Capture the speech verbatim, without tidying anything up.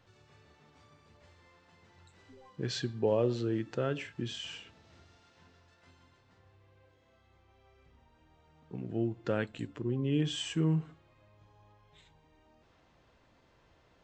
Esse boss aí tá difícil. Vamos voltar aqui pro início.